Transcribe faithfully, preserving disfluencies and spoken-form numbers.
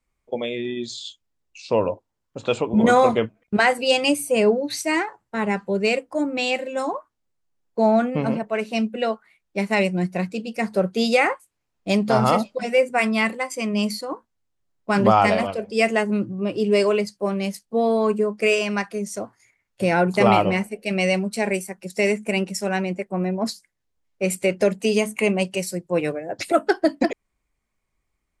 ¿Coméis solo? Esto es como- No, porque... más bien es- se usa para poder comerlo con, o Ujú. sea, por ejemplo, ya sabes, nuestras típicas tortillas, entonces Ajá. puedes bañarlas en eso cuando están Vale, las vale. tortillas las, m- y luego les pones pollo, crema, queso, que ahorita me, me Claro. hace que me dé mucha risa, que ustedes creen que solamente comemos este, tortillas, crema y queso y pollo, ¿verdad?